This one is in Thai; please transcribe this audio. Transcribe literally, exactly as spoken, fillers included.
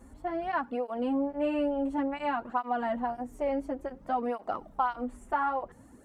ฉันอยากอยู่นิ่งๆฉันไม่อยากทำอะไรทั้งสิ้นฉันจะจมอยู่กับความเศร้า